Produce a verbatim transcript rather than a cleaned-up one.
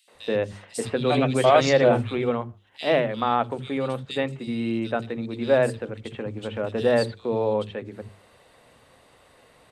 Se essendo lingue straniere confluivano eh, ma confluivano studenti di tante lingue diverse, perché c'era chi faceva tedesco, c'era chi faceva